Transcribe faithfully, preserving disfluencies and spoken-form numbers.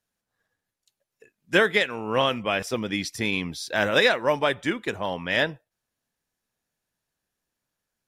they're getting run by some of these teams. And they got run by Duke at home, man.